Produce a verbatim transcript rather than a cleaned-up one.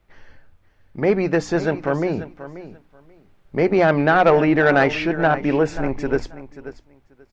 Maybe this isn't for me. Maybe I'm not a leader and I should not be listening to this